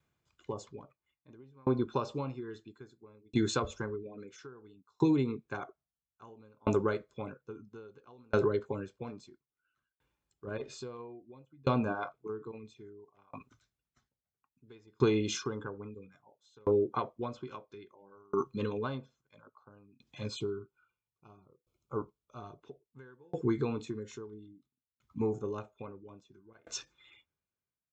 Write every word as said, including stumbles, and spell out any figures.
plus one. And the reason why we do plus one here is because when we do substring, we want to make sure we're including that element on the right pointer, the, the, the element that the right pointer is pointing to, right? So once we've done that, we're going to um, basically shrink our window now. So uh, once we update our minimum length and our current answer uh, or, uh, variable, we're going to make sure we move the left pointer one to the right.